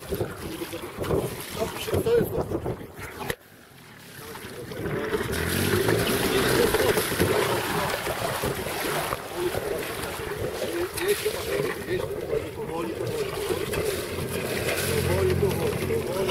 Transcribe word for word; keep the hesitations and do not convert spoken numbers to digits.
To jest powoli, powoli, powoli, powoli, powoli.